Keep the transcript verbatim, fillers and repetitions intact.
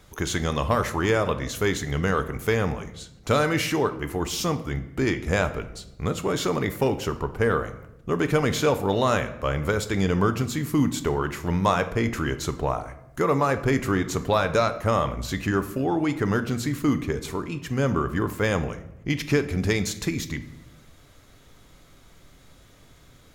focusing on the harsh realities facing American families. Time is short before something big happens, and that's why so many folks are preparing. They're becoming self-reliant by investing in emergency food storage from My Patriot Supply. Go to my patriot supply dot com and secure four-week emergency food kits for each member of your family. Each kit contains tasty